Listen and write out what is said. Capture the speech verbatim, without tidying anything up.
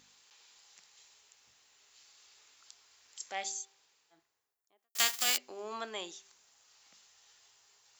Спасибо. Это такой умный.